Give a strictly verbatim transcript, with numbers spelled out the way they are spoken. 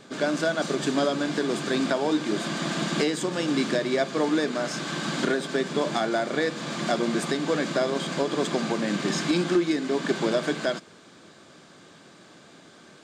Alcanzan aproximadamente los treinta voltios. Eso me indicaría problemas respecto a la red a donde estén conectados otros componentes, incluyendo que pueda afectar